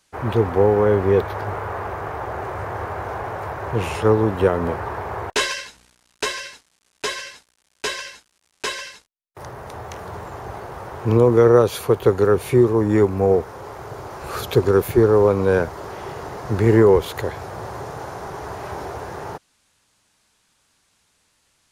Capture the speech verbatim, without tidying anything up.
Дубовая ветка с желудями. Много раз фотографируем фотографированная березка.